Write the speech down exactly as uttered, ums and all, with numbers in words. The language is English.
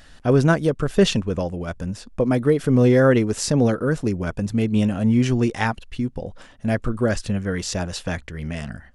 I was not yet proficient with all the weapons, but my great familiarity with similar earthly weapons made me an unusually apt pupil, and I progressed in a very satisfactory manner.